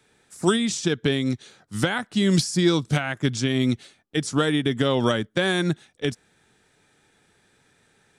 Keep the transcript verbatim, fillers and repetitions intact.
free shipping, vacuum sealed packaging. It's ready to go right then. It's